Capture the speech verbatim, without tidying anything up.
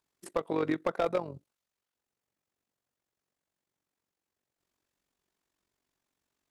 para colorir para cada um.